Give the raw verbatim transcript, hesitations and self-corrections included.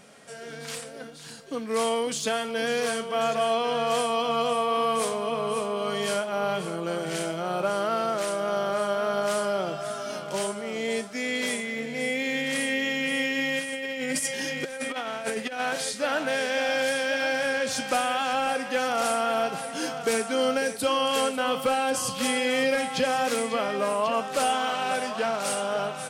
روشن برای اهل حرم امیدی نیست به برگشتنش. برگرد بدون تو نفس گیر کربلا، برگرد